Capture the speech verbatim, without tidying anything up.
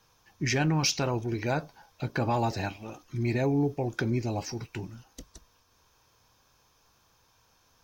Ja no estarà obligat a cavar la terra: mireu-lo pel camí de la fortuna.